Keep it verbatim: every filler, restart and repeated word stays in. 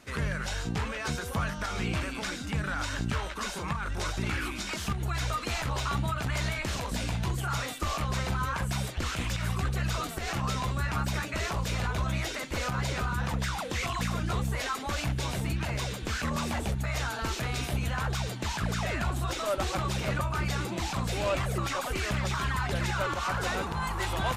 Tú me haces falta a mí, dejo mi tierra, yo cruzo mar por ti. Es un cuento viejo, amor de lejos, tú sabes todo lo demás. Escucha el consejo, no duermas cangrejo, que la corriente te va a llevar. Todos conocen el amor imposible, todos esperan la felicidad, pero son dos mundos que no bailan juntos y eso no sirve para nada.